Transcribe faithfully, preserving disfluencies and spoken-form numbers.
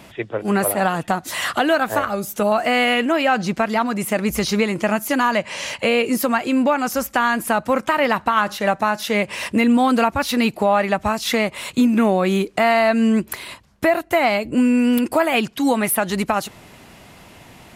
una serata. Allora Fausto, eh, noi oggi parliamo di servizio civile internazionale e insomma in buona sostanza portare la pace, la pace nel mondo, la pace nei cuori, la pace in noi. Ehm, per te mh, qual è il tuo messaggio di pace?